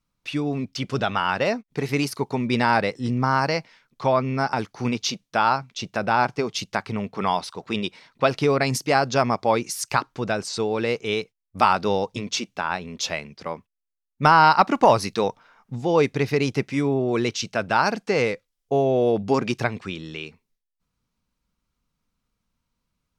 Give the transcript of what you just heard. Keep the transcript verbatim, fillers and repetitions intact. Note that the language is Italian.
più un tipo da mare, preferisco combinare il mare con alcune città, città d'arte o città che non conosco, quindi qualche ora in spiaggia ma poi scappo dal sole e vado in città, in centro. Ma a proposito, voi preferite più le città d'arte o borghi tranquilli?